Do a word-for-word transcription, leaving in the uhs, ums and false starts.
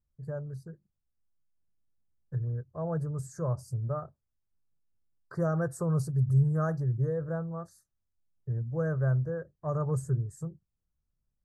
Kendisi e, amacımız şu aslında. Kıyamet sonrası bir dünya gibi bir evren var. E, bu evrende araba sürüyorsun.